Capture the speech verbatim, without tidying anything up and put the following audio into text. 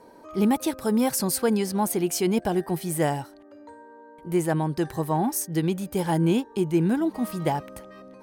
Les matières premières sont soigneusement sélectionnées par le confiseur. Des amandes de Provence, de Méditerranée et des melons confits d'Apt.